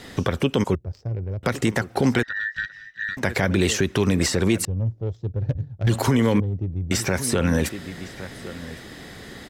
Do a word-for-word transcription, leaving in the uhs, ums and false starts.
soprattutto col passare della partita completamente attaccabile ai suoi turni di servizio, non fosse per alcuni momenti di distrazione nel